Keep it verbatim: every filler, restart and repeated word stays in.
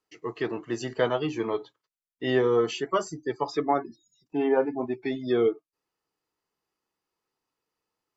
Ok, donc les îles Canaries, je note. Et euh, je sais pas si t'es forcément allé, si t'es allé dans des pays. euh,